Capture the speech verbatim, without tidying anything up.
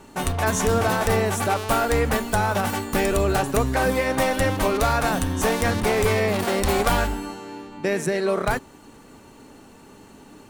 La ciudad está pavimentada, pero las trocas vienen empolvadas, señal que vienen y van desde los ranchos.